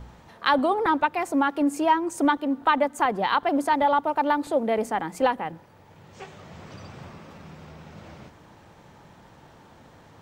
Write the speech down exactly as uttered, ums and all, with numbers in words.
Agung, nampaknya semakin siang semakin padat saja. Apa yang bisa Anda laporkan langsung dari sana? Silakan.